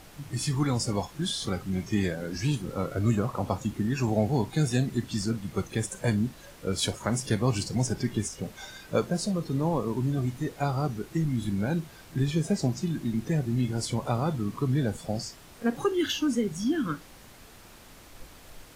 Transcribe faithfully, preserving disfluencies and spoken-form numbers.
Et si vous voulez en savoir plus sur la communauté euh, juive euh, à New York en particulier, je vous renvoie au quinzième épisode du podcast Amis euh, sur Friends qui aborde justement cette question. Euh, passons maintenant euh, aux minorités arabes et musulmanes. Les U S A sont-ils une terre d'immigration arabe comme l'est la France ? La première chose à dire,